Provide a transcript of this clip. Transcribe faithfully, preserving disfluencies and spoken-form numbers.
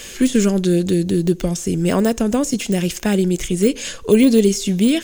plus ce genre de, de, de, de pensée. Mais en attendant, si tu n'arrives pas à les maîtriser, au lieu de les subir,